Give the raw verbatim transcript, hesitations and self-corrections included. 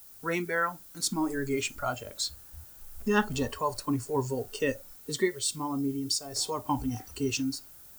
rain barrel, and small irrigation projects. The AquaJet twelve twenty-four volt kit is great for small and medium-sized solar pumping applications,